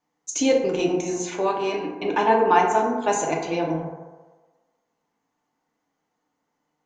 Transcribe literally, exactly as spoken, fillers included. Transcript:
protestierten gegen dieses Vorgehen in einer gemeinsamen Presseerklärung.